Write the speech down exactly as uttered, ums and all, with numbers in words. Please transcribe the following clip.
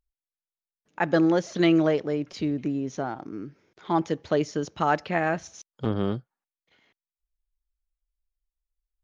I've been listening lately to these um, haunted places podcasts. Mm-hmm.